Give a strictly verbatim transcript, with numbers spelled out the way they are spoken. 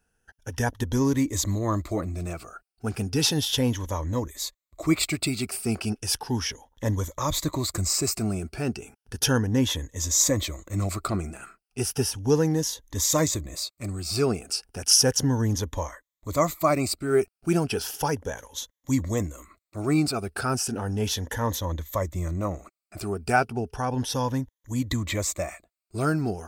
Adaptability is more important than ever. When conditions change without notice, quick strategic thinking is crucial. And with obstacles consistently impending, determination is essential in overcoming them. It's this willingness, decisiveness, and resilience that sets Marines apart. With our fighting spirit, we don't just fight battles, we win them. Marines are the constant our nation counts on to fight the unknown. And through adaptable problem solving, we do just that. Learn more